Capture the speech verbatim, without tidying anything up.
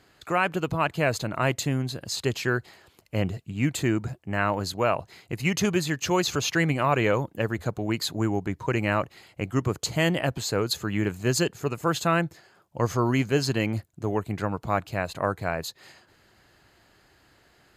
Subscribe to the podcast on iTunes, Stitcher, and YouTube now as well. If YouTube is your choice for streaming audio, every couple weeks we will be putting out a group of ten episodes for you to visit for the first time or for revisiting the Working Drummer Podcast archives.